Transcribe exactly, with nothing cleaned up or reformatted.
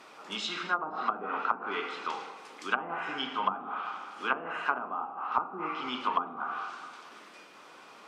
西船橋までの各駅と浦安に止まり、浦安からは各駅に止まります。